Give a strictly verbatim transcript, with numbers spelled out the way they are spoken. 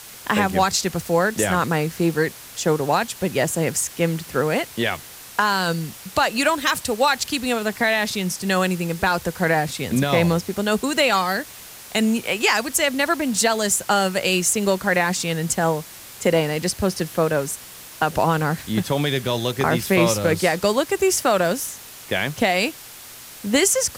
I Thank have you. watched it before. It's yeah. not my favorite show to watch, but yes, I have skimmed through it. Yeah. Um, but you don't have to watch Keeping Up with the Kardashians to know anything about the Kardashians. No. Okay, most people know who they are. And yeah, I would say I've never been jealous of a single Kardashian until today. And I just posted photos up on our You told me to go look at these Facebook. photos. Yeah, go look at these photos. Okay. Okay. This is